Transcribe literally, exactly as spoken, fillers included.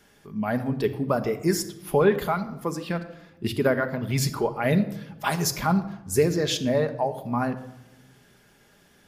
Mein Hund, der Kuba, der ist voll krankenversichert. Ich gehe da gar kein Risiko ein, weil es kann sehr, sehr schnell auch mal